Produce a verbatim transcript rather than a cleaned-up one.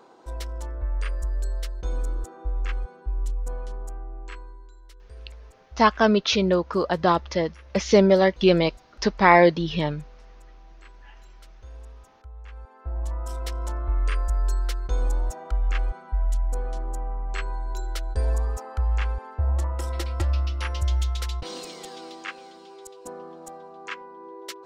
Taka Michinoku adopted a similar gimmick to parody him.